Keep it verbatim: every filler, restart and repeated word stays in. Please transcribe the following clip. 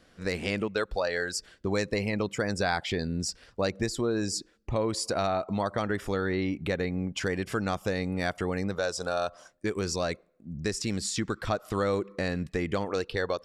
they handled their players, the way that they handled transactions. Like, this was post uh, Marc-Andre Fleury getting traded for nothing after winning the Vezina. It was like, this team is super cutthroat and they don't really care about